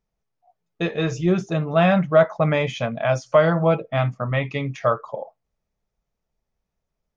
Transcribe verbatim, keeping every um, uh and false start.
It is used in land reclamation as firewood and for making charcoal.